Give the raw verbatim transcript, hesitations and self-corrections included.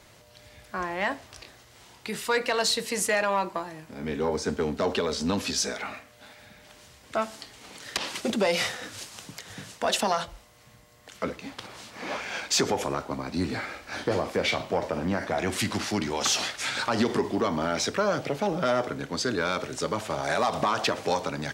Ah, é? O que foi que elas te fizeram agora? É melhor você perguntar o que elas não fizeram. Tá. Muito bem. Pode falar. Olha aqui. Se eu vou falar com a Marília, ela fecha a porta na minha cara, eu fico furioso. Aí eu procuro a Márcia pra, pra falar, pra me aconselhar, pra desabafar. Ela bate a porta na minha